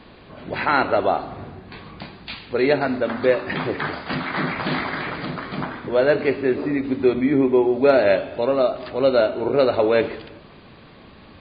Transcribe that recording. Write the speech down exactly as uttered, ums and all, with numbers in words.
waxaan rabaa baryahan dambe wadarkaysan sidii gudoomiyuhuba uga qolada qolada ururada haweenka